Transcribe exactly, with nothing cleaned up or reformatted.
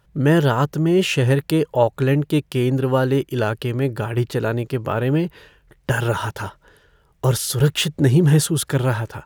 मैं रात में शहर के ओकलैंड के केंद्र वाले इलाके में गाड़ी चलाने के बारे में डर रहा था और सुरक्षित नहीं महसूस कर रहा था।